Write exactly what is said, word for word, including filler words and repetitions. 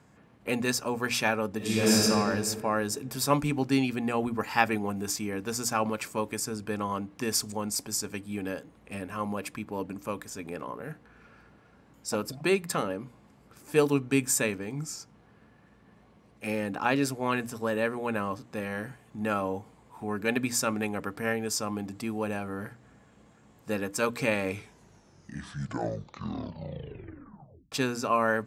And this overshadowed the G S S R as far as some people didn't even know we were having one this year. This is how much focus has been on this one specific unit and how much people have been focusing in on her. So it's big time, filled with big savings. And I just wanted to let everyone out there know who are going to be summoning or preparing to summon to do whatever, that it's okay if you don't get it. Which is our